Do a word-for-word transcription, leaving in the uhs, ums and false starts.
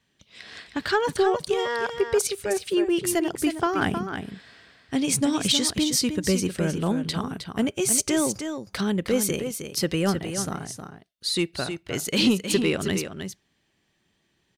I kind of thought, yeah, I'll be busy for a few weeks and it'll be fine. And it's not, it's just been super busy for a long time. And it is still kind of busy, to be honest, like super busy, to be honest.